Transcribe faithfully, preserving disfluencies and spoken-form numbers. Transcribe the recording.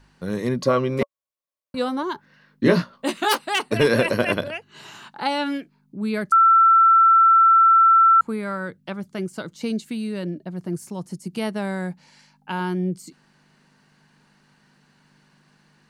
Anytime you need. You on that? Yeah. um, we are. T- where everything's sort of changed for you and everything's slotted together, and